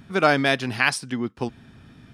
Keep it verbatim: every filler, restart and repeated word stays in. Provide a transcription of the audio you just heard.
of it, I imagine, has to do with politics.